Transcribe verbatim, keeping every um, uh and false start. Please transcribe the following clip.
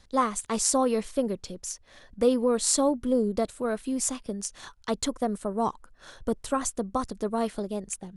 Last I saw your fingertips. They were so blue that for a few seconds I took them for rock, but thrust the butt of the rifle against them.